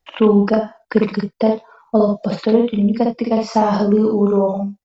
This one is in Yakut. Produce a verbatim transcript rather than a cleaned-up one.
туолга, кыргыттар олоппостору түннүк аттыгар сааһылыы ууруоҕуҥ